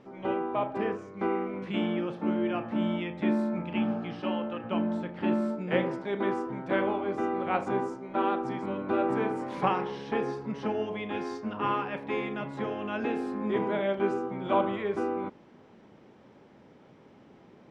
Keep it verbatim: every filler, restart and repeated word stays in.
Baptisten, Piusbrüder, Pietisten, griechisch-orthodoxe Christen, Extremisten, Terroristen, Rassisten, Nazis und Narzissten, Faschisten, Chauvinisten, AfD-Nationalisten, Imperialisten, Lobbyisten.